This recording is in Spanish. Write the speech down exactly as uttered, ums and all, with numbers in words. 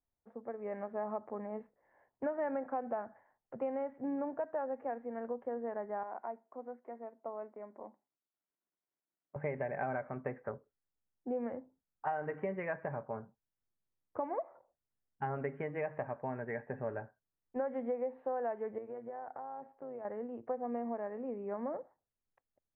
Súper bien, o sea, japonés, no sé, me encanta. Tienes, nunca te vas a quedar sin algo que hacer allá, hay cosas que hacer todo el tiempo. Ok, dale, ahora contexto. Dime, ¿A dónde quién llegaste a Japón? ¿cómo? ¿A dónde quién llegaste a Japón o llegaste sola? No, yo llegué sola, yo llegué allá a estudiar el, i- pues a mejorar el idioma